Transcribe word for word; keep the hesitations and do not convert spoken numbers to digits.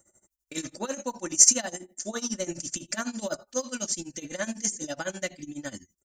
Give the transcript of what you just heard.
El cuerpo policial fue identificando a todos los integrantes de la banda criminal.